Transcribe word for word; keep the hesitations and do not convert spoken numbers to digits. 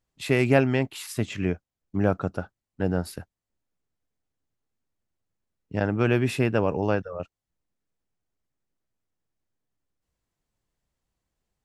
şeye gelmeyen kişi seçiliyor mülakata nedense. Yani böyle bir şey de var, olay da var.